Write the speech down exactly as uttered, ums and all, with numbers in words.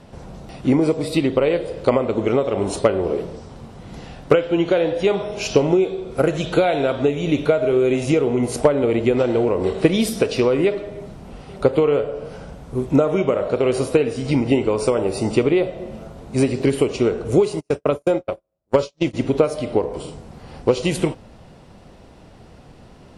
И мы запустили проект «Команда губернатора. Муниципальный уровень». Проект уникален тем, что мы радикально обновили кадровые резервы муниципального и регионального уровня. триста человек, которые на выборах, которые состоялись в единый день голосования в сентябре, из этих трёхсот человек, восемьдесят процентов вошли в депутатский корпус, вошли в структуру.